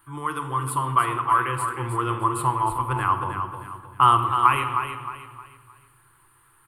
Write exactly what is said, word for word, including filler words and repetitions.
more than one song by an artist or more than one song off of an album. Um, I, I